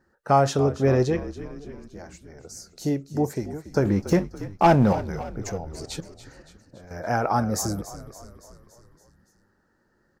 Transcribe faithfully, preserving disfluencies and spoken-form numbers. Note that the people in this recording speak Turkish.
karşılık verecek ihtiyaç duyarız. Ki bu figür tabii ki anne oluyor birçoğumuz için. Eğer annesiz